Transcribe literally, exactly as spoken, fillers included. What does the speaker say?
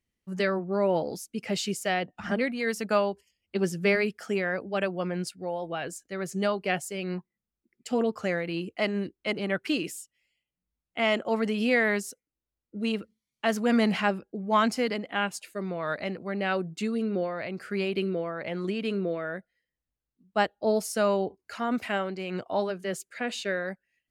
their roles, because she said one hundred years ago, it was very clear what a woman's role was. There was no guessing, total clarity and, and inner peace. And over the years, we've, as women, have wanted and asked for more, and we're now doing more and creating more and leading more, but also compounding all of this pressure